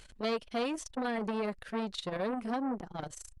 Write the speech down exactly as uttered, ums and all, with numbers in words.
Make haste, my dear creature, and come to us.